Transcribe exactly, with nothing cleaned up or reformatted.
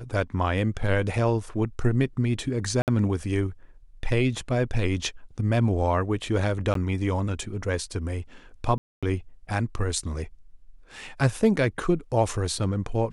that my impaired health would permit me to examine with you, page by page, the memoir which you have done me the honour to address to me, publicly and personally. I think I could offer some important